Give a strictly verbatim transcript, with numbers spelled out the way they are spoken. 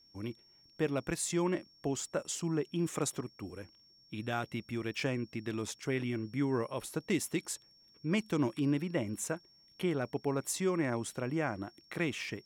per la pressione posta sulle infrastrutture. I dati più recenti dell'Australian Bureau of Statistics mettono in evidenza che la popolazione australiana cresce